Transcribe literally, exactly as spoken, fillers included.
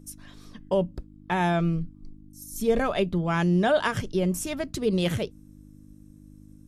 op um, zero eight one nul eight one seven two nine